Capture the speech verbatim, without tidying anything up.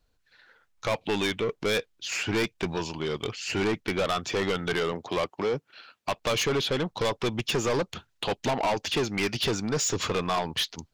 Kabloluydu ve sürekli bozuluyordu. Sürekli garantiye gönderiyordum kulaklığı. Hatta şöyle söyleyeyim, kulaklığı bir kez alıp toplam altı kez mi yedi kez mi de sıfırını almıştım.